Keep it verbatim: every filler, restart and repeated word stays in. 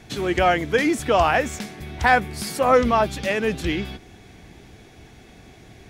Actually going, these guys have so much energy.